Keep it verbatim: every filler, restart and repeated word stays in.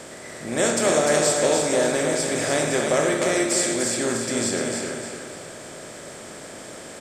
Neutralize all the enemies behind the barricades with your Deezer.